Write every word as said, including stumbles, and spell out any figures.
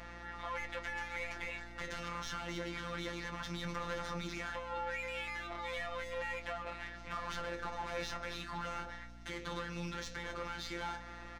Movimiento permanente de la Rosario y Gloria y demás miembros de la familia. Vamos a ver cómo va esa película que todo el mundo espera con ansiedad.